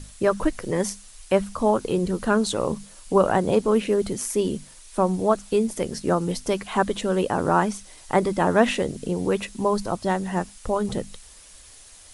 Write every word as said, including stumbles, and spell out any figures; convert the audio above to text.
Your quickness, if called into counsel, will enable you to see from what instincts your mistakes habitually arise and the direction in which most of them have pointed.